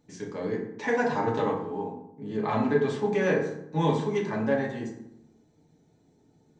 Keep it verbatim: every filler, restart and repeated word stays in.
있을까? 그 태가 다르더라고. 이 아무래도 속에, 어, 속이 단단해져